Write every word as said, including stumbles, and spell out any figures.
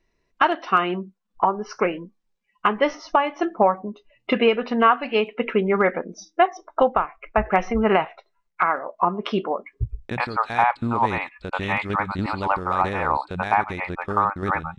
at a time on the screen. And this is why it's important to be able to navigate between your ribbons. Let's go back by pressing the left arrow on the keyboard. Enter tab two of eight to change ribbon, use left or right arrows to navigate the current ribbon.